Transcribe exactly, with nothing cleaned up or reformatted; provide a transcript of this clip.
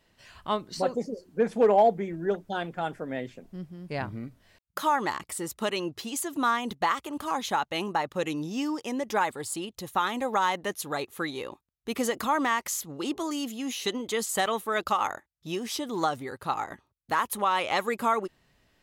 Um, so, but this is this would all be real-time confirmation. Mm-hmm. Yeah. Mm-hmm. CarMax is putting peace of mind back in car shopping by putting you in the driver's seat to find a ride that's right for you. Because at CarMax, we believe you shouldn't just settle for a car. You should love your car. That's why every car we...